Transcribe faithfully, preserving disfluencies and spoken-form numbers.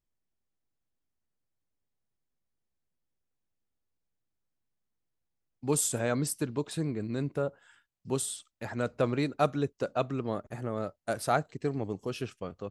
بص، هي ميزة البوكسنج ان انت، بص احنا التمرين قبل الت... قبل ما احنا ساعات كتير ما بنخشش فايتات.